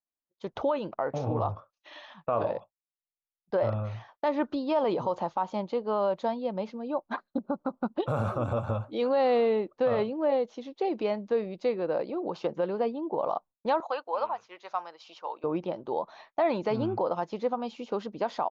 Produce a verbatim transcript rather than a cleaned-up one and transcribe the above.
就脱颖而出了。哦、大佬。对，嗯、但是毕业了以后才发现这个专业没什么用，因为对，因为其实这边对于这个的，因为我选择留在英国了。你要是回国的话，其实这方面的需求有一点多，但是你在英国的话，其实这方面需求是比较少